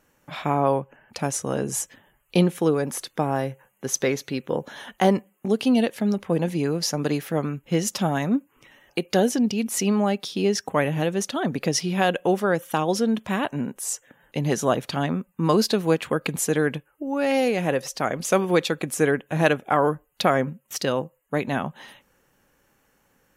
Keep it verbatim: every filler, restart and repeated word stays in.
how Tesla is influenced by the space people. And looking at it from the point of view of somebody from his time, it does indeed seem like he is quite ahead of his time, because he had over a thousand patents in his lifetime, most of which were considered way ahead of his time, some of which are considered ahead of our time still right now.